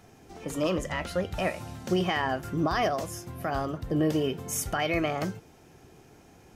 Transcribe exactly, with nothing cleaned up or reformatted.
His name is actually Eric. We have Miles from the movie Spider-Man.